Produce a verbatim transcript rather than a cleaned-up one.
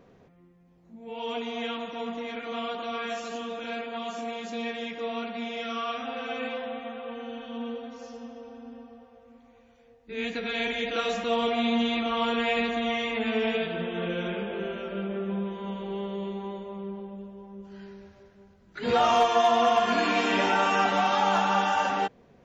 Quoniam confirmata est super nos misericordia eius, et veritas Domini male